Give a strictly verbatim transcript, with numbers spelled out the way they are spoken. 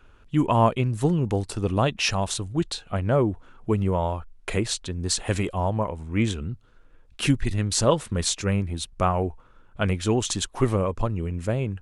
You are invulnerable to the light shafts of wit, I know, when you are cased in this heavy armour of reason. Cupid himself may strain his bow, and exhaust his quiver upon you in vain.